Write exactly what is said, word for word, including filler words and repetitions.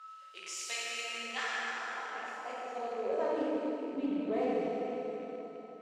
Expecting none.